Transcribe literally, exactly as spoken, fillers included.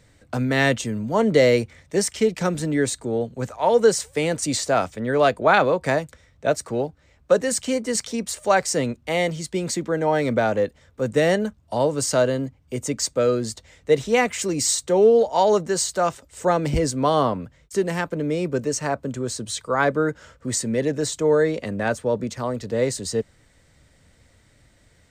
Imagine one day this kid comes into your school with all this fancy stuff and you're like, wow, okay, that's cool. But this kid just keeps flexing and he's being super annoying about it. But then all of a sudden it's exposed that he actually stole all of this stuff from his mom. This didn't happen to me, but this happened to a subscriber who submitted this story, and that's what I'll be telling today. So sit